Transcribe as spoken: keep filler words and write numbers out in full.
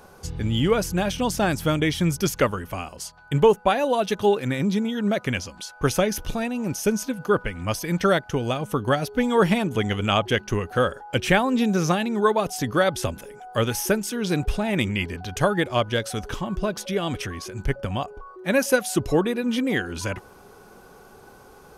In the U S National Science Foundation's Discovery Files, in both biological and engineered mechanisms, precise planning and sensitive gripping must interact to allow for grasping or handling of an object to occur. A challenge in designing robots to grab something are the sensors and planning needed to target objects with complex geometries and pick them up. N S F supported engineers at